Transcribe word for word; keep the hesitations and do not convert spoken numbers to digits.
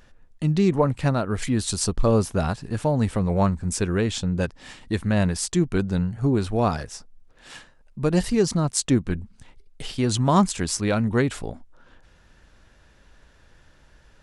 Indeed, one cannot refuse to suppose that, if only from the one consideration that if man is stupid, then who is wise? But if he is not stupid, he is monstrously ungrateful.